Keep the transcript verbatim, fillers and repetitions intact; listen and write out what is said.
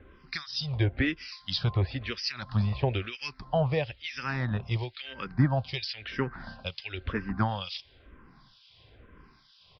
Aucun signe de paix. Il souhaite aussi durcir la position de l'Europe envers Israël, évoquant d'éventuelles sanctions pour le président